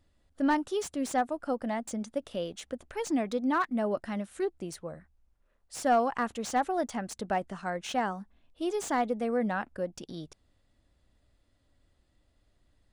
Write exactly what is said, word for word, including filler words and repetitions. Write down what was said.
The monkeys threw several coconuts into the cage, but the prisoner did not know what kind of fruit these were. So, after several attempts to bite the hard shell, he decided they were not good to eat.